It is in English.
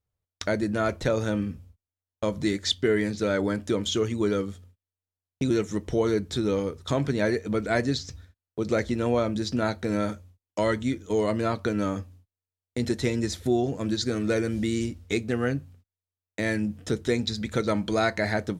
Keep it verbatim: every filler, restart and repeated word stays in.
I did not tell him of the experience that I went through. I'm sure he would have he would have reported to the company. I, but I just was like, you know what? I'm just not going to argue, or I'm not going to entertain this fool. I'm just going to let him be ignorant. And to think just because I'm black, I had to